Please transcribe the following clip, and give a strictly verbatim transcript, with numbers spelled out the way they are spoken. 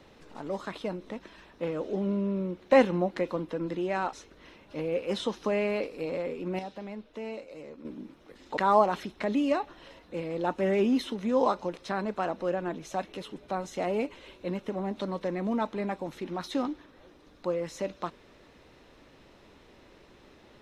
a los agentes eh, un termo que contendría, eh, eso fue eh, inmediatamente eh, comunicado a la Fiscalía. Eh, la P D I subió a Colchane para poder analizar qué sustancia es. En este momento no tenemos una plena confirmación, puede ser